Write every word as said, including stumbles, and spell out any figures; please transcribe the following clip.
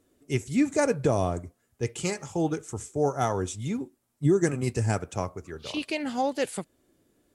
If you've got a dog that can't hold it for four hours, you, you're going to need to have a talk with your dog. She can hold it for